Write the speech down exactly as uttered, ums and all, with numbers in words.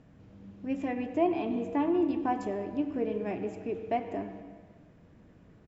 with her return and his timely departure you couldn't write the script better